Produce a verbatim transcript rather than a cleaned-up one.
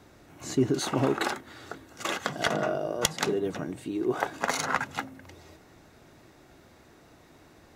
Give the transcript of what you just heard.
See the smoke? Uh, let's get a different view.